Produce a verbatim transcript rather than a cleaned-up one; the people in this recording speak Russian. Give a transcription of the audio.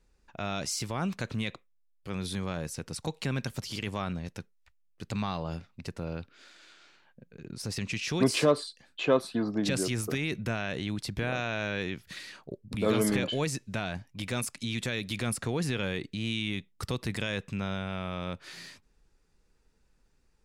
Сиван, как мне подразумевается, это сколько километров от Еревана? Это, это мало, где-то совсем чуть-чуть. Ну, час, час езды. Час где-то. езды, да, и у тебя да. гигантское озеро, да, гигантск... и у тебя гигантское озеро, и кто-то играет на...